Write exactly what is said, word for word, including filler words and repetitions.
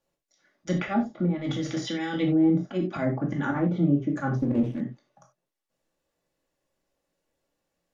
The Trust manages the surrounding landscape park with an eye to nature conservation.